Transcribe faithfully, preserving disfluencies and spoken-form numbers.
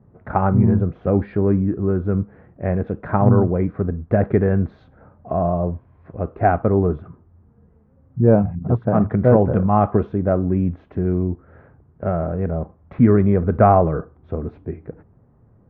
communism, mm. socialism, and it's a counterweight mm. for the decadence of uh, capitalism. Yeah, this okay. uncontrolled That's democracy it. that leads to, uh, you know, tyranny of the dollar, so to speak.